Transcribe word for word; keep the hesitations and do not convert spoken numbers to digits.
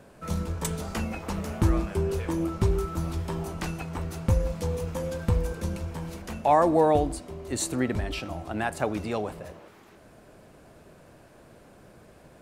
Our world is three-dimensional, and that's how we deal with it.